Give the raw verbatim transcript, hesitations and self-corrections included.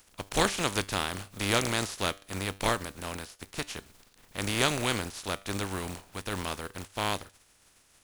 A portion of the time, the young men slept in the apartment known as the kitchen, and the young women slept in the room with their mother and father.